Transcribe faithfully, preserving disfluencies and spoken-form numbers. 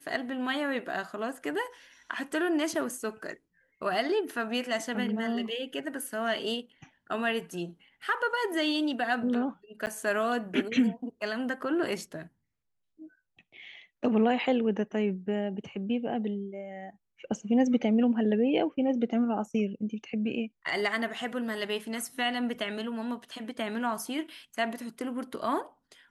في قلب المية ويبقى خلاص كده، احط له النشا والسكر واقلب، فبيطلع شبه الله. المهلبية كده، بس هو ايه، قمر الدين. حابة بقى تزيني بقى ب- الله. بمكسرات، بجوز هند، الكلام ده كله قشطة. طب والله حلو ده. طيب آه، بتحبيه بقى بال اصل في ناس بتعمله مهلبية وفي ناس بتعمله عصير، انتي بتحبي ايه؟ لا انا بحبه المهلبية. في ناس فعلا بتعمله، ماما بتحب تعمله عصير، ساعات بتحط له برتقال